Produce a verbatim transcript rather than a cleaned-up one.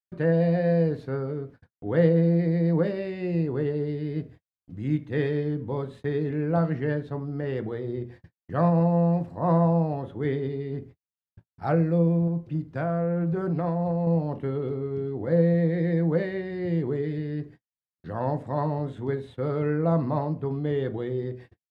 돼서 왜 왜 왜 밑에 bosser largesse mes ouais Jean-François à l'hôpital de Nantes ouais ouais ouais Jean-François se lamente au mes ouais